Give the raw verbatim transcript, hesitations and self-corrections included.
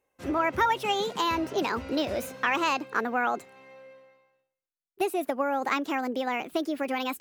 More poetry and, you know, news are ahead on The World. This is The World. I'm Carolyn Beeler. Thank you for joining us.